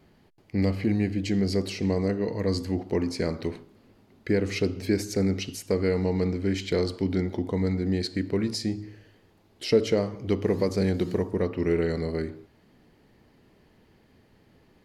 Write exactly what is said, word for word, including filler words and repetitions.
Na filmie widzimy zatrzymanego oraz dwóch policjantów. Pierwsze dwie sceny przedstawiają moment wyjścia z budynku Komendy Miejskiej Policji, trzecia doprowadzenie do prokuratury rejonowej.